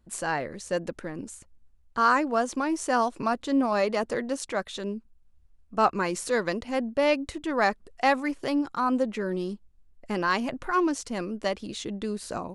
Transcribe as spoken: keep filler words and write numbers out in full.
"Sire," said the prince, "I was myself much annoyed at their destruction, but my servant had begged to direct everything on the journey, and I had promised him that he should do so.